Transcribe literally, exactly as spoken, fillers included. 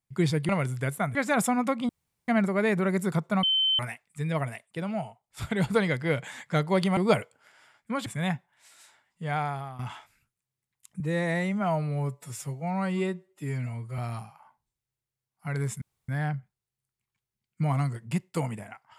っくりした気分までずっとやってたんで、もしかしたらその時にカメラとかでドラケツー買ったのかわからない。全然わからない。けども、それをとにかく学校が決まるがある。もしかしてね。いやー。で、今思うと、そこの家っていうのが、あれですね。もうなんかゲットみたいな。